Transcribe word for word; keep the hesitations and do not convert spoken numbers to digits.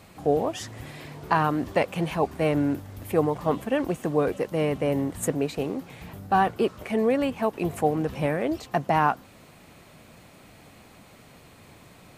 support um, that can help them feel more confident with the work that they're then submitting, but it can really help inform the parent about